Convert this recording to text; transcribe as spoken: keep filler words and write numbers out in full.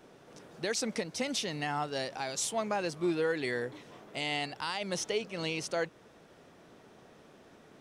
There's some contention now that I was swung by this booth earlier, and I mistakenly started